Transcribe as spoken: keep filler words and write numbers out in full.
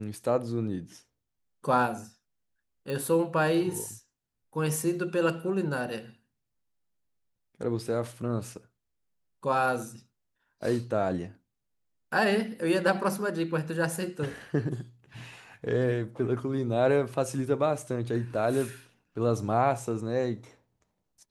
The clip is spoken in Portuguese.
Estados Unidos. Quase. Eu sou um Boa. país conhecido pela culinária. Cara, você é a França. Quase. A Itália. Ah, é? Eu ia dar a próxima dica, mas tu já aceitou. É, pela culinária facilita bastante. A Itália, pelas massas, né?